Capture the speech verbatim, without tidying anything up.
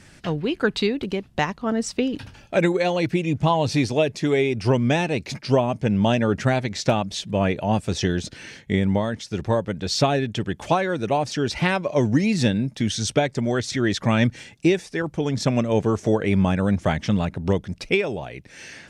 a week or two to get back on his feet. A new L A P D policies led to a dramatic drop in minor traffic stops by officers. In March, the department decided to require that officers have a reason to suspect a more serious crime if they're pulling someone over for a minor infraction like a broken taillight.